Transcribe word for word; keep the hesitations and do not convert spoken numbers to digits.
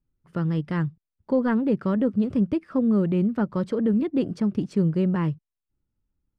và ngày càng cố gắng để có được những thành tích không ngờ đến và có chỗ đứng nhất định trong thị trường game bài.